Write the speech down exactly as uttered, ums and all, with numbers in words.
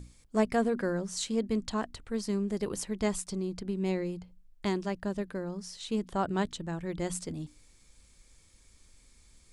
Like other girls, she had been taught to presume that it was her destiny to be married, and like other girls, she had thought much about her destiny.